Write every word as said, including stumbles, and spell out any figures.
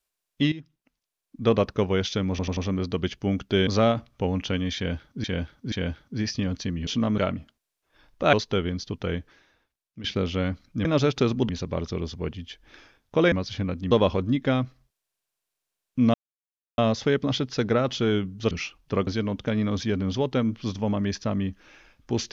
I dodatkowo jeszcze możemy zdobyć punkty za połączenie się z, z, z istniejącymi już numerami. Tak, proste, więc tutaj myślę, że nie ma rzecz, to jest budowę za bardzo rozwodzić. Kolejna ma co się nad nim. Budowa chodnika. Na, na swojej planszetce graczy już drogę z jedną tkaniną, z jednym złotem, z dwoma miejscami pustymi.